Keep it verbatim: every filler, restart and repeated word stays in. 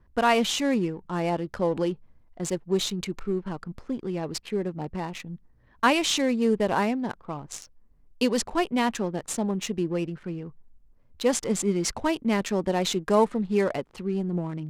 But I assure you, I added coldly, as if wishing to prove how completely I was cured of my passion, I assure you that I am not cross. It was quite natural that someone should be waiting for you, just as it is quite natural that I should go from here at three in the morning.